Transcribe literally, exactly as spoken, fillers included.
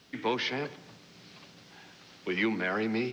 Beauchamp, will you marry me?